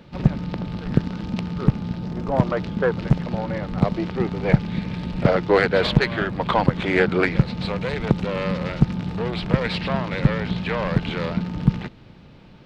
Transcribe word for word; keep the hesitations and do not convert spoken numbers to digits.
Come in. You go and make a statement and come on in. I'll be through to then. Uh, go ahead. That's Speaker McCormick. He had to leave. So, David, uh, Bruce very strongly urged George uh,